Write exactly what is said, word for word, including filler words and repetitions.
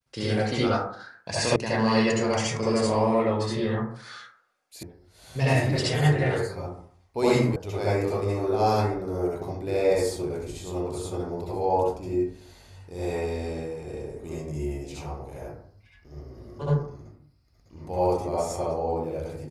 ti divertiva. Adesso mettiamo lì a giocarci quello da solo, così, no? Sì. Beh, invece a me piace. Poi giocare i tornei online è complesso perché ci sono persone molto forti, e quindi diciamo che mm, un po' ti passa la voglia perché